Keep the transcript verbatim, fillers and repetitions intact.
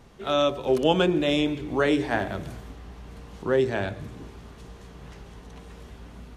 of a woman named Rahab. Rahab.